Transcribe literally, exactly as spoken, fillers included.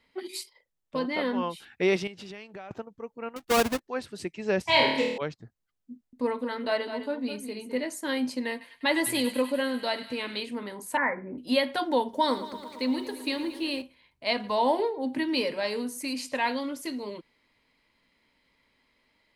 Então tá bom. Podemos. Aí a gente já engata no Procurando Dory depois, se você quiser, se É, você porque gosta. Procurando Dory eu nunca vi, seria interessante, né? Mas assim, o Procurando Dory tem a mesma mensagem e é tão bom quanto, porque tem muito filme que é bom o primeiro, aí o se estragam no segundo.